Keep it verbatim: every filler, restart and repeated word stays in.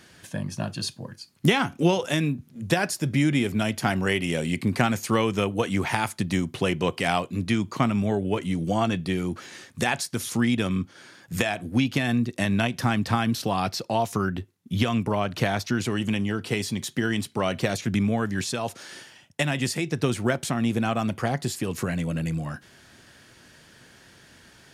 things, not just sports. Yeah, well, and that's the beauty of nighttime radio. You can kind of throw the what you have to do playbook out and do kind of more what you want to do. That's the freedom that weekend and nighttime time slots offered young broadcasters, or even in your case, an experienced broadcaster, to be more of yourself. And I just hate that those reps aren't even out on the practice field for anyone anymore.